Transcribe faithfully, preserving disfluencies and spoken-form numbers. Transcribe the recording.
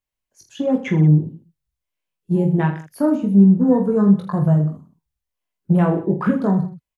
z przyjaciółmi. Jednak coś w nim było wyjątkowego. Miał ukrytą